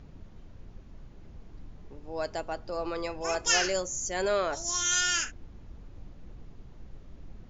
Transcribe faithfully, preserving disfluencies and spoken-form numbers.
Вот, а потом у него отвалился нос.